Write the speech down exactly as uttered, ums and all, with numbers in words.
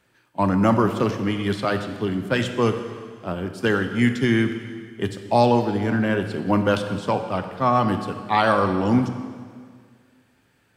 on a number of social media sites, including Facebook. Uh, it's there at YouTube. It's all over the internet. It's at one best consult dot com. It's at I R Loans